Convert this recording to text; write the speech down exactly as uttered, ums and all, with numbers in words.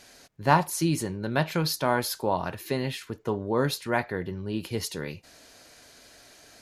That season the MetroStars squad finished with the worst record in league history.